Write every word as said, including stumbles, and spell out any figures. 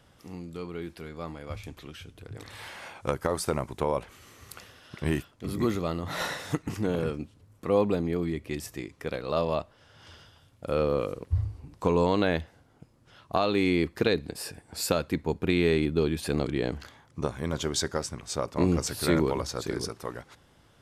Dobro jutro i vama i vašim slušateljima. Kako ste naputovali? I... Zgužvano. Problem je uvijek isti, kraj lava, kolone, ali kretne se sat i po prije i dođu se na vrijeme. Da, inače bi se kasnilo sat, on kad se krene pola sata iza toga.